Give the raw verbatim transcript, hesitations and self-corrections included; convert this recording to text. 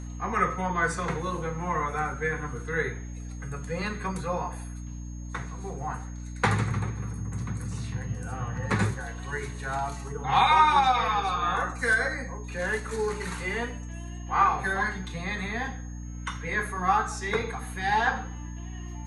I'm gonna pour myself a little bit more on that band number three. And the band comes off. Number one. Check it out. Yeah, you got a great job. We don't ah, okay. Okay, cool looking can. Wow, okay. Funky can here. Beer for Art's sake, a fab.